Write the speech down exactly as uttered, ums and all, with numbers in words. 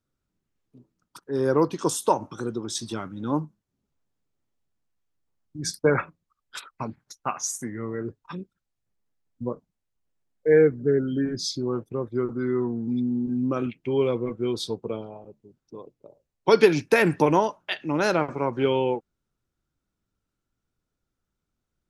Erotico Stomp, credo che si chiami, no? Mister- Fantastico quello. Ma è bellissimo, è proprio di un'altura proprio sopra tutto. Poi per il tempo, no? Eh, non era proprio...